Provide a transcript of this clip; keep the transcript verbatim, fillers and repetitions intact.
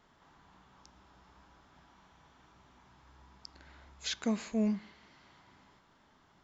в шкафу